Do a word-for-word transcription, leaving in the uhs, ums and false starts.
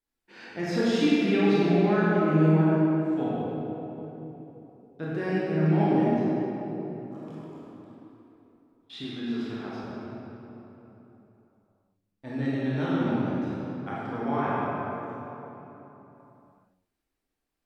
And so she feels more and more full. But then in a moment, she loses her husband. And then in another moment, after a while,